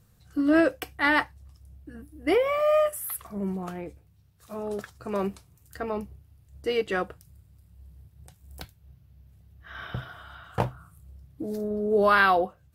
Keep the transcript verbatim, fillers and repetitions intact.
Look at this. Oh my, oh, come on, come on, do your job. Wow.